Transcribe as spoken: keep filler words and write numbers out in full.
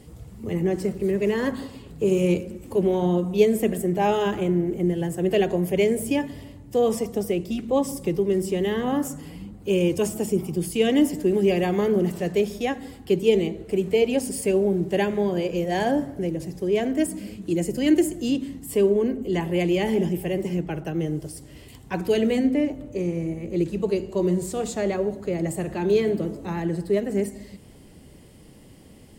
Buenas noches, primero que nada. Eh, como bien se presentaba en, en el lanzamiento de la conferencia, todos estos equipos que tú mencionabas, eh, todas estas instituciones, estuvimos diagramando una estrategia que tiene criterios según tramo de edad de los estudiantes y las estudiantes y según las realidades de los diferentes departamentos. Actualmente, eh, el equipo que comenzó ya la búsqueda, el acercamiento a los estudiantes es